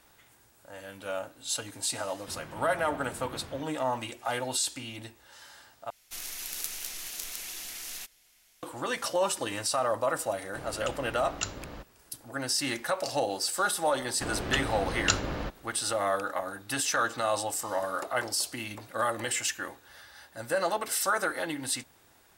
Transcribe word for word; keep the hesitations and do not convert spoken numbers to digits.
and uh, so you can see how that looks like. But right now we're going to focus only on the idle speed. Uh, look really closely inside our butterfly here. As I open it up, we're going to see a couple holes. First of all, you're going to see this big hole here, which is our, our discharge nozzle for our idle speed, or our mixture screw. And then a little bit further in, you can see